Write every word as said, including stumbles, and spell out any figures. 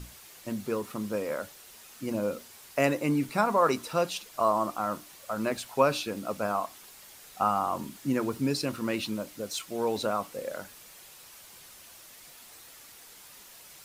and build from there, you know, and, and you've kind of already touched on our, our next question about, um, you know, with misinformation that, that swirls out there.